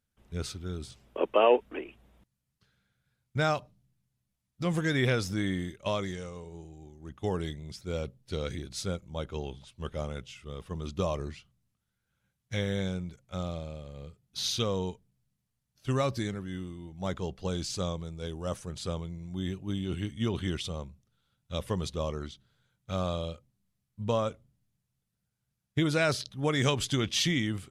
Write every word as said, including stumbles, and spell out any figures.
Yes, it is. About me. Now, don't forget he has the audio recordings that uh, he had sent Michael Smerconic uh, from his daughters. And uh, so throughout the interview, Michael plays some and they reference some, and we, we you'll hear some uh, from his daughters. Uh, but he was asked what he hopes to achieve